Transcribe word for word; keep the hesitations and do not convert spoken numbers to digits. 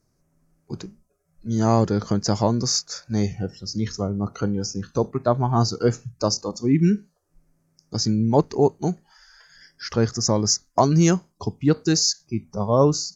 Oder, ja, oder ihr könnt es auch anders. Ne, öffnet das nicht, weil man kann das nicht doppelt aufmachen. Also öffnet das da drüben. Das in den Mod-Ordner. Streicht das alles an hier. Kopiert es, geht da raus.